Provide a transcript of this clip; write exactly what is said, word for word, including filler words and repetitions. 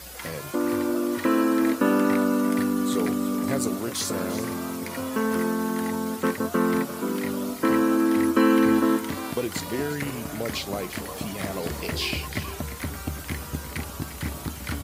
And so it has a rich sound, but it's very much like piano-ish.